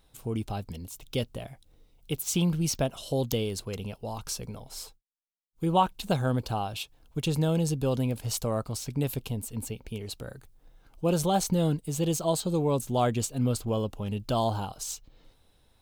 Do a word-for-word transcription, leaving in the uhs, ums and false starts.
forty-five minutes to get there. It seemed we spent whole days waiting at walk signals. We walked to the Hermitage, which is known as a building of historical significance in Saint Petersburg. What is less known is that it is also the world's largest and most well-appointed dollhouse.